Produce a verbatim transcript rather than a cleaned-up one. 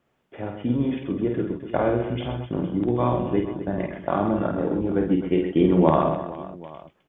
Pertini studierte Sozialwissenschaften und Jura und legte sein Examen an der Universität Genua ab.